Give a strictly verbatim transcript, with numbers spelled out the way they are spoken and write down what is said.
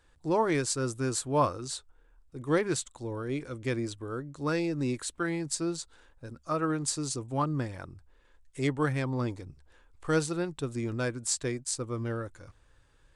Glorious as this was, the greatest glory of Gettysburg lay in the experiences and utterances of one man, Abraham Lincoln, President of the United States of America.